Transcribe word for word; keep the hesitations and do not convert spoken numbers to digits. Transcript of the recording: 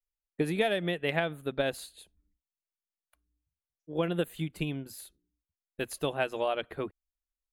Because you got to admit, they have the best, one of the few teams that still has a lot of cohesion